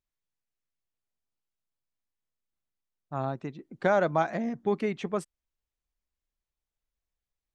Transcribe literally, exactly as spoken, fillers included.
Ah, entendi. Cara, mas é porque, tipo assim,